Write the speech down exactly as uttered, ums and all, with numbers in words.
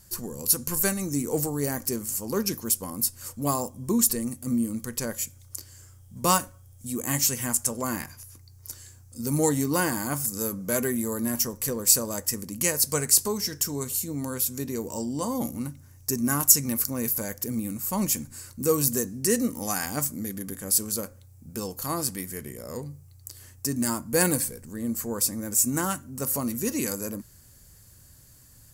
worlds, preventing the overreactive allergic response while boosting immune protection. But you actually have to laugh. The more you laugh, the better your natural killer cell activity gets, but exposure to a humorous video alone did not significantly affect immune function. Those that didn't laugh, maybe because it was a Bill Cosby video, did not benefit, reinforcing that it's not the funny video that